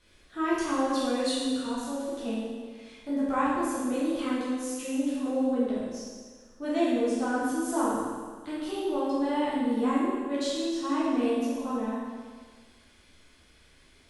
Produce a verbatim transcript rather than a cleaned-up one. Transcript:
High towers rose from the castle of the king, and the brightness of many candles streamed from all the windows. Within was dance and song, and King Waldemar and the young, richly attired maids of honour